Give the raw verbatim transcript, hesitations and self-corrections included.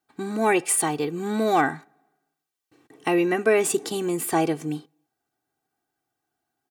more excited, more. I remember as he came inside of me.